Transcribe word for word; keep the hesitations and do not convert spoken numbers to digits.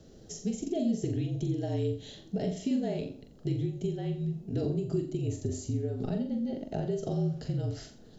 Basically, I use the green tea line, but I feel like the green tea line, the only good thing is the serum. Other than that, others all kind of